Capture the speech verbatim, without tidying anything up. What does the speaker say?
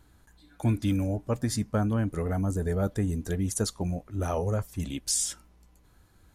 Continuó participando en programas de debate y entrevistas como "La Hora Phillips".